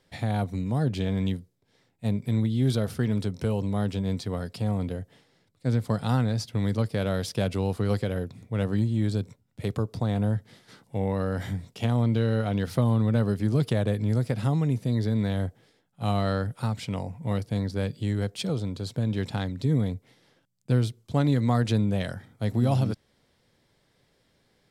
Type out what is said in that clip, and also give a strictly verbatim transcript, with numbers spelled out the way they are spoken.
have margin and you and, and we use our freedom to build margin into our calendar. Because if we're honest, when we look at our schedule, if we look at our, whatever you use, a paper planner or calendar on your phone, whatever, if you look at it and you look at how many things in there are optional or things that you have chosen to spend your time doing, there's plenty of margin there. Like we all have